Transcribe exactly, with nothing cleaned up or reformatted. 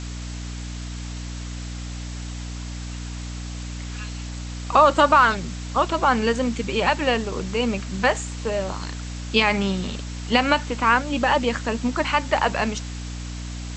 اه طبعا. اه طبعا لازم تبقي قابلة اللي قدامك، بس آه، يعني لما بتتعاملي بقى بيختلف. ممكن حد ابقى مش